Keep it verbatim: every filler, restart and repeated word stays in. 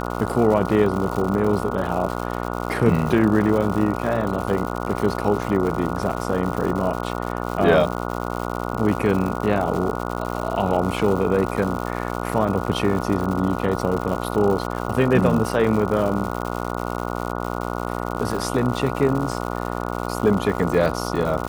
the core ideas and the core meals that they have could mm. do really well in the U K, and I think because culturally we're the exact same pretty much, um, yeah. we can, yeah, well, I'm sure that they can find opportunities in the U K to open up stores. I think they've mm. done the same with, um, is it Slim Chickens? Slim Chickens, yes, yeah.